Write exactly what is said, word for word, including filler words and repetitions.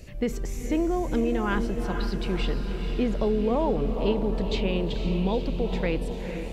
This single amino acid substitution is alone able to change multiple traits